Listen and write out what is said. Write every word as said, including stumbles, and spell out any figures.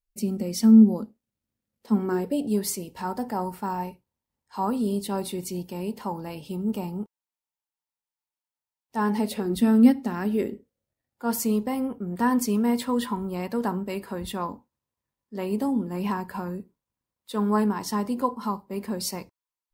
戰地生活，同埋必要時跑得夠快，可以載住自己逃離險境。但係場仗一打完，個士兵唔單止咩粗重嘢都抌俾佢做，理都唔理下佢，仲餵埋晒啲穀殼俾佢食。